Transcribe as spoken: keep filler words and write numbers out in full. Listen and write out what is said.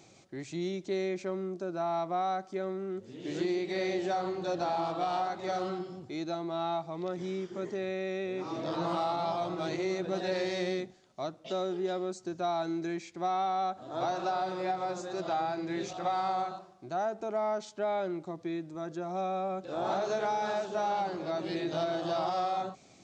ऋषिकेशं तदा वाक्यं ऋषिकेशं तदा वाक्यम् इदमाहमहीपते इदमाहमहीपते अत्तव्यवस्थितान् दृष्ट्वा अत्तव्यवस्थितान् दृष्ट्वा धृतराष्ट्रान् कपिध्वजः धृतराष्ट्रान् कपिध्वजः